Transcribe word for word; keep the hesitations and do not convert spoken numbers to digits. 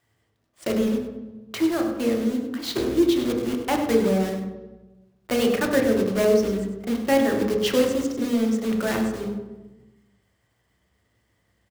Freddie, do not fear me. I shall lead you with me everywhere. Then he covered her with roses and fed her with the choicest meals and grasses.